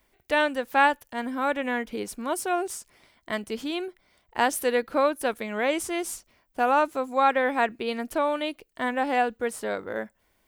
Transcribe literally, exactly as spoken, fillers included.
down the fat and hardened his muscles, and to him, as to the coats of races, the love of water had been a tonic and a health preserver.